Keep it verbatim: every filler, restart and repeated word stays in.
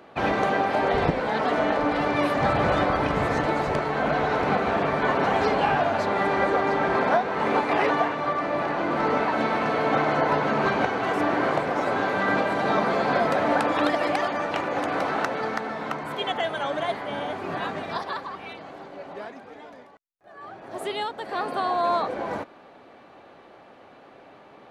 走り終わった感想を